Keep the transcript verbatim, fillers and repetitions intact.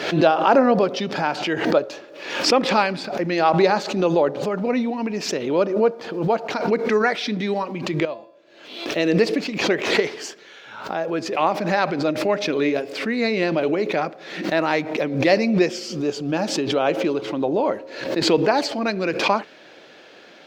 And uh, I don't know about you, Pastor, but sometimes, I mean, I'll be asking the Lord, Lord, what do you want me to say? What what what what direction do you want me to go? And in this particular case, uh, which often happens, unfortunately, at three a.m. I wake up and I am getting this, this message, I feel it's from the Lord. And so that's what I'm going to talk